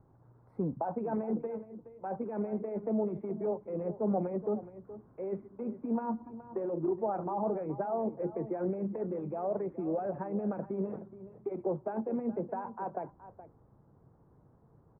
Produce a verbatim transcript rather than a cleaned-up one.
Sí. Básicamente, básicamente este municipio en estos momentos es víctima de los grupos armados organizados, especialmente del Delgado Residual Jaime Martínez, que constantemente está atacando